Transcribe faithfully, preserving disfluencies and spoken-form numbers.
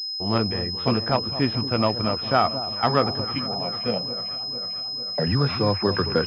One day, before the competition couldn't open up shop, I'd rather compete with myself. Are you a software professional?